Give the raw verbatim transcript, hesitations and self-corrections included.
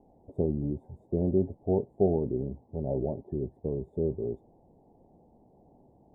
So use standard port forwarding when I want to expose servers.